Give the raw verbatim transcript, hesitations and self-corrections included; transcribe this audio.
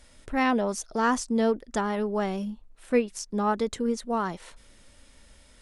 Prano's last note died away. Fritz nodded to his wife.